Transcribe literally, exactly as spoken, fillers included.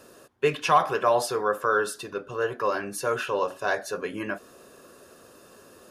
Big chocolate also refers to the political and social effects of a unified